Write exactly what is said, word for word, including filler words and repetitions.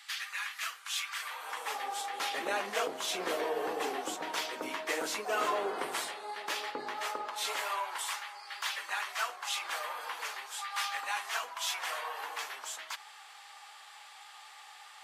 And I know she knows, and deep down she knows, she knows, and I know she knows, and I know she knows.